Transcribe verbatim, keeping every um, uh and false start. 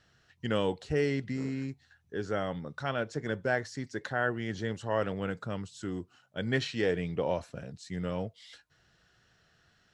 You know, K D is um kind of taking a back seat to Kyrie and James Harden when it comes to initiating the offense, you know.